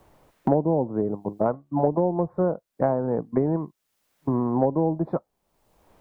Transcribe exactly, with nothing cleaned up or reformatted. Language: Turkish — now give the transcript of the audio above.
moda oldu diyelim bunlar. Moda olması yani benim moda olduğu için